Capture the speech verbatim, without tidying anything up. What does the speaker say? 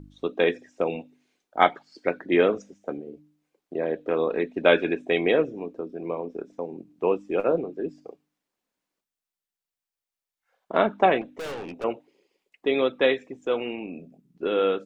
os hotéis que são aptos para crianças também. E aí, pela que idade eles têm mesmo, teus irmãos? Eles são doze anos, é isso? Ah, tá, então. Então, tem hotéis que são ah,